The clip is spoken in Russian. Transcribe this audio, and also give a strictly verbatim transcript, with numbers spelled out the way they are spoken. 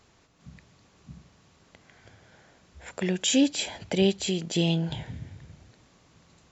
включить третий день